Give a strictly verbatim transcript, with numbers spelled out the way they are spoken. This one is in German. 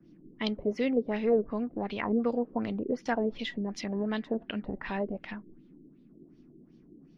Ein persönlicher Höhepunkt war die Einberufung in die österreichische Nationalmannschaft unter Karl Decker.